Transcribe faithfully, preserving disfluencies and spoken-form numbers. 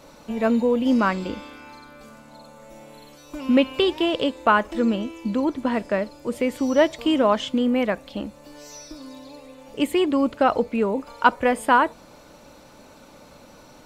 रंगोली मांडे। मिट्टी के एक पात्र में दूध भरकर उसे सूरज की रोशनी में रखें। इसी दूध का उपयोग अप्रसाद